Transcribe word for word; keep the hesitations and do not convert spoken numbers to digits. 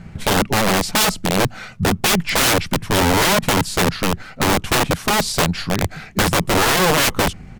and always has been, the big change between the nineteenth century and the twenty-first century is that the rail workers